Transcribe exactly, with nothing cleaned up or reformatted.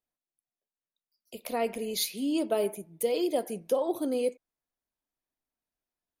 Ik krij griis hier by it idee dat dy doge neat.